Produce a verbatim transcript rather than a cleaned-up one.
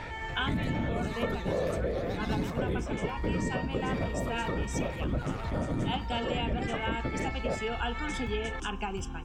Anche una cordetta cada mesura passa els llapis, Salmela, Amistad i Síria. L'alcalde ha traslladat esta petició al conseller Arcadi Espanya.